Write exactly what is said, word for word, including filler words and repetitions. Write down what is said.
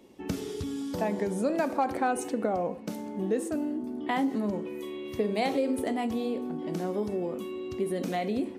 Dein gesunder Podcast to go. Listen and move. Für mehr Lebensenergie und innere Ruhe. Wir sind Maddie